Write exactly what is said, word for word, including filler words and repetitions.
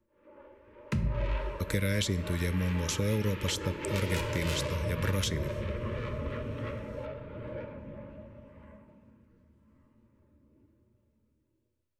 Kerää esiintyjiä muun muassa Euroopasta, Argentiinasta ja Brasiliasta.